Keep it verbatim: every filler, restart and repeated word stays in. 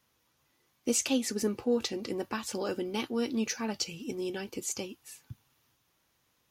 This case was important in the battle over network neutrality in the United States.